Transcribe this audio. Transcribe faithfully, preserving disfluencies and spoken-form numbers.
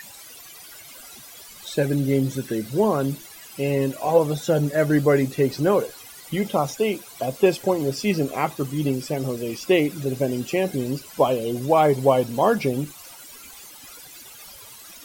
seven games that they've won, and all of a sudden everybody takes notice. Utah State, at this point in the season, after beating San Jose State, the defending champions, by a wide, wide margin,